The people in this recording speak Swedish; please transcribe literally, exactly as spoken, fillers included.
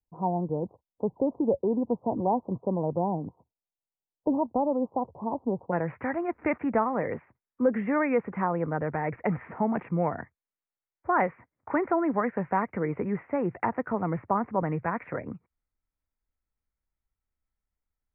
high-end goods for fifty to eighty percent less than similar brands. They have buttery soft cashmere sweaters starting at fifty dollars, luxurious Italian leather bags, and so much more. Plus, Quince only works with factories that use safe, ethical, and responsible manufacturing.